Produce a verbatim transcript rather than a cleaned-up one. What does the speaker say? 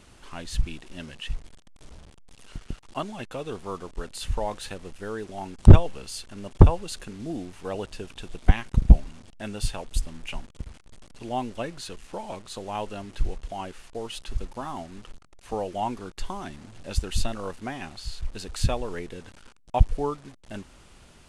high-speed image. Unlike other vertebrates, frogs have a very long pelvis, and the pelvis can move relative to the backbone, and this helps them jump. The long legs of frogs allow them to apply force to the ground for a longer time as their center of mass is accelerated upward and